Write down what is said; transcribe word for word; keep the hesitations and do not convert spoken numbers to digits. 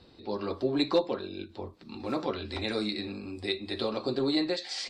por lo público, por el, por, bueno, por el dinero de, de todos los contribuyentes,